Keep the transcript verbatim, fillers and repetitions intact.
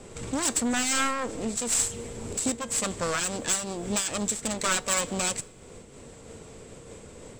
Yeah, tomorrow, you just keep it simple. I'm, I'm not, I'm just gonna go out there with Nick.